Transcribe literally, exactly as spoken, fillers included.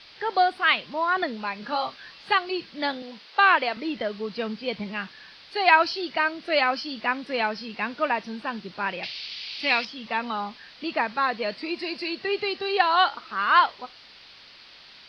搁无赛满两万块，送你两百粒立德牛樟这糖啊！最后四天，最后四天，最后四天，搁来剩送一百粒。最后四天哦，你家把着吹吹吹，对对对哦，好。